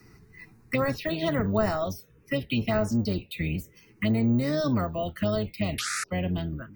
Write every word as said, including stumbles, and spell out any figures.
There were three hundred wells, fifty thousand date trees, and innumerable colored tents spread among them.